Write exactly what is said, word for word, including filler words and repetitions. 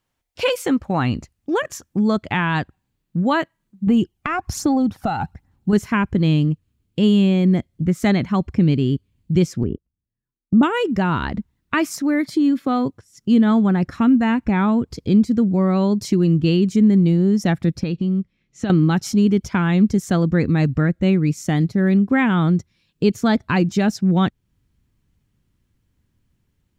Case in point, let's look at what the absolute fuck was happening in the Senate Help Committee this week. My God, I swear to you folks, you know, when I come back out into the world to engage in the news after taking some much needed time to celebrate my birthday, recenter and ground, it's like I just want